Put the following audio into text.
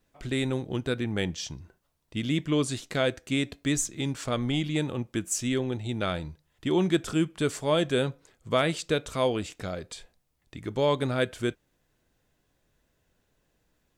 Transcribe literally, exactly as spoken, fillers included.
Ablehnung unter den Menschen. Die Lieblosigkeit geht bis in Familien und Beziehungen hinein. Die ungetrübte Freude weicht der Traurigkeit. Die Geborgenheit wird